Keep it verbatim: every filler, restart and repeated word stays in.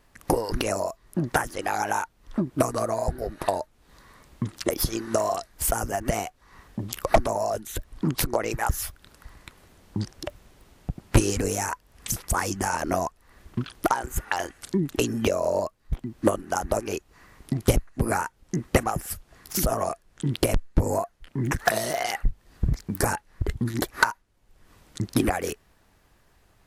空気を出しながら喉の奥を振動させて音を作ります。ビールやサイダーの炭酸飲料を飲んだときゲップが出ます。そのゲップをえーがいきなり